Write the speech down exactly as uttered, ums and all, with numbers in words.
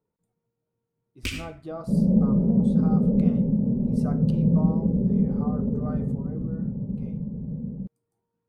It's not just a must-have game, it's a keep on the hard drive forever game.